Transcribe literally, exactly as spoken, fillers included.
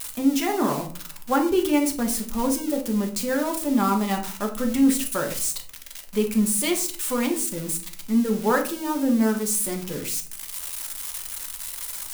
In general, one begins by supposing that the material phenomena are produced first. They consist, for instance, in the working of the nervous centers.